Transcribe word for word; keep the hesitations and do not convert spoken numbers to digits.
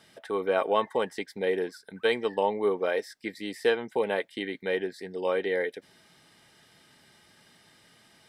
to about one point six metres, and being the long wheelbase gives you seven point eight cubic metres in the load area to